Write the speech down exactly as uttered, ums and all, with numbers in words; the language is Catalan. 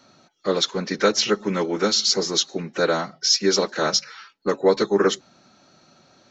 A les quantitats reconegudes se'ls descomptarà, si és el cas, la quota corresponent.